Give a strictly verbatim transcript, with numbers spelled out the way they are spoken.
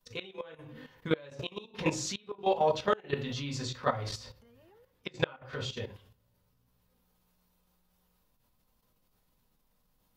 Anyone who has any conceivable alternative to Jesus Christ is not a Christian.